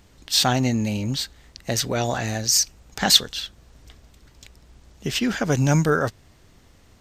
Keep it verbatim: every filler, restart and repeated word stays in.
sign-in names as well as passwords. If you have a number of